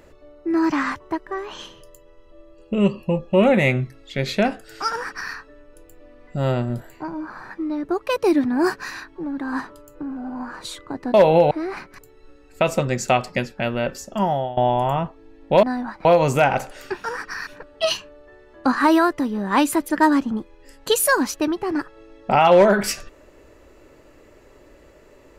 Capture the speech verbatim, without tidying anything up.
ならあったかい。Morning, Trisha. ああ、寝ぼけてるの？なら、もう仕方ない。Oh, I felt something soft against my lips. Aww. What? What was that? おはようという挨拶代わりにキスをしてみたの。Ah, worked.